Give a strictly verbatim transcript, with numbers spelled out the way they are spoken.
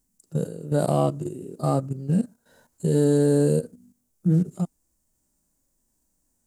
ve, ve abi abimle. Ee,